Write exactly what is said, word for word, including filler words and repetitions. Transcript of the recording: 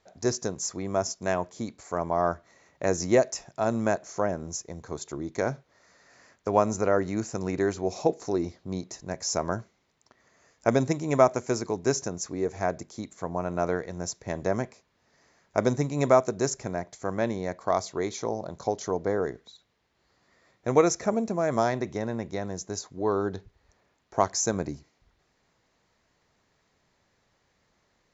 distance we must now keep from our as yet unmet friends in Costa Rica, the ones that our youth and leaders will hopefully meet next summer. I've been thinking about the physical distance we have had to keep from one another in this pandemic. I've been thinking about the disconnect for many across racial and cultural barriers. And what has come into my mind again and again is this word, proximity.